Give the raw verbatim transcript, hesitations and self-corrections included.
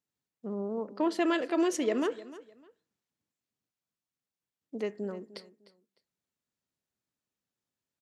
Oh, ¿cómo se llama? ¿Cómo se llama? Death Note.